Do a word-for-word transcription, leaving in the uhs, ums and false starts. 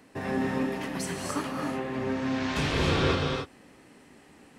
¿Pasa algo?